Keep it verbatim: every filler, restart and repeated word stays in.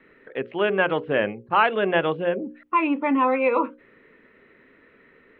It's Lynn Nettleton. Hi, Lynn Nettleton. Hi, Ephraim. How are you?